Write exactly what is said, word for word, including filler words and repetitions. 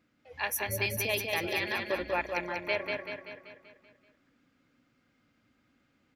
Ascendencia italiana por parte materna.